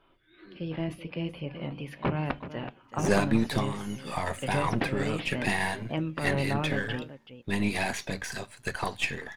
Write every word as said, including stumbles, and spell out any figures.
He investigated and described the zabuton are found throughout Japan and enter many aspects of the culture.